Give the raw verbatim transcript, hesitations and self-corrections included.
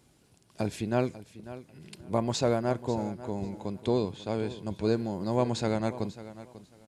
Al final, al final vamos a ganar con, con, con todos, ¿sabes? No podemos, no vamos a ganar con